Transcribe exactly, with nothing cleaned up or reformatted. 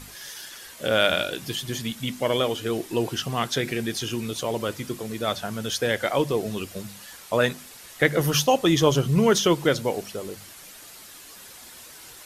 Uh, dus dus die, die parallel is heel logisch gemaakt. Zeker in dit seizoen dat ze allebei titelkandidaat zijn met een sterke auto onder de kont. Alleen, kijk, een Verstappen die zal zich nooit zo kwetsbaar opstellen.